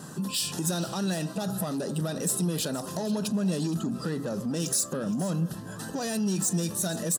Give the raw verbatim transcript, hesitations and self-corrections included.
is an online platform that gives an estimation of how much money a YouTube creator makes per month. Poyanix makes an estimation